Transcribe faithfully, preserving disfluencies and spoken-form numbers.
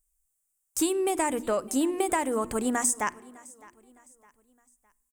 金メダルと銀メダルを取りました。